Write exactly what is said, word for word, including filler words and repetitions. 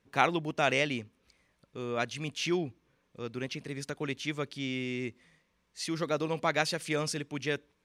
Carlo Butarelli uh, admitiu uh, durante a entrevista coletiva que se o jogador não pagasse a fiança, ele podia